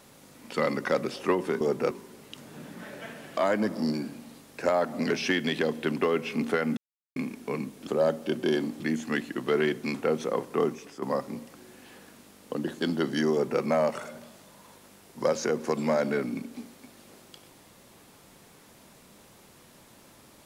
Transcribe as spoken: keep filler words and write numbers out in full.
Es ist eine Katastrophe. Vor einigen Tagen erschien ich auf dem deutschen Fernsehen und fragte den, ließ mich überreden, das auf Deutsch zu machen. Und ich interviewe danach, was er von meinen